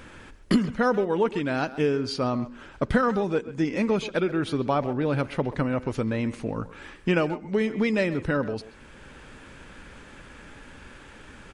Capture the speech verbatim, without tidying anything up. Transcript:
The parable we're looking at is um, a parable that the English editors of the Bible really have trouble coming up with a name for. You know, we, we name the parables.